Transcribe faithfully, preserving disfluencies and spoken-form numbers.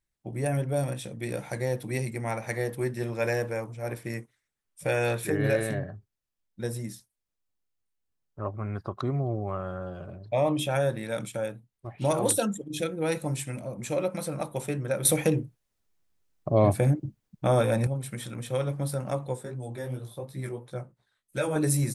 وبيعمل بقى مش... بي- حاجات، وبيهجم على حاجات ويدي للغلابة ومش عارف ايه. فالفيلم، لا فيلم ايه. لذيذ. رغم ان تقييمه آه، اه مش عالي، لا مش عالي. ما وحش هو قوي. بص، انا مش مش هكذب عليك، هو مش من مش هقول لك مثلا اقوى فيلم، لا بس هو حلو. يعني اه. فاهم. اه يعني هو مش مش مش هقول لك مثلا اقوى فيلم وجامد وخطير وبتاع. لا هو لذيذ.